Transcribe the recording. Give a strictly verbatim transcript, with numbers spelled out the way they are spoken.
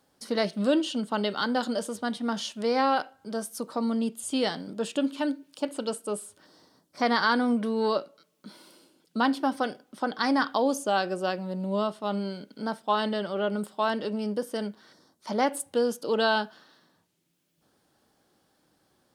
vielleicht wünschen von dem anderen, ist es manchmal schwer, das zu kommunizieren. Bestimmt kenn, kennst du das, dass, keine Ahnung, du manchmal von, von einer Aussage, sagen wir nur, von einer Freundin oder einem Freund irgendwie ein bisschen verletzt bist oder